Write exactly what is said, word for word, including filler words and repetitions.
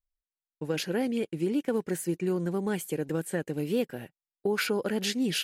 В ашраме великого просветленного мастера двадцатого века Ошо Раджниш